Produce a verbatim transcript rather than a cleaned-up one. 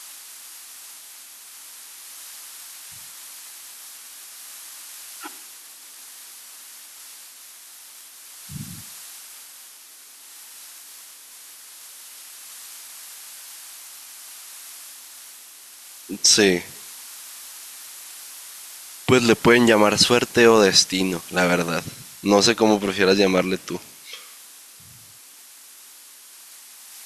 Sí, pues le pueden llamar suerte o destino, la verdad. No sé cómo prefieras llamarle tú.